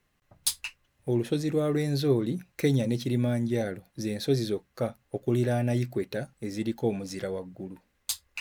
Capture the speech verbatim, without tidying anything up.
Olusozi lwa Rwenzori, Kenya ne Kilimanjaro ze nsozi zokka okuliraana Equator eziriko omuzira waggulu.